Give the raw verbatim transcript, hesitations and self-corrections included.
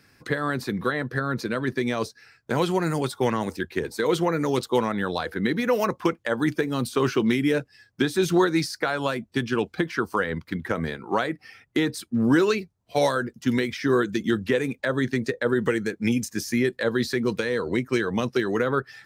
parents and grandparents and everything else, they always want to know what's going on with your kids. They always want to know what's going on in your life. And maybe you don't want to put everything on social media. This is where the Skylight digital picture frame can come in, right? It's really hard to make sure that you're getting everything to everybody that needs to see it every single day or weekly or monthly or whatever.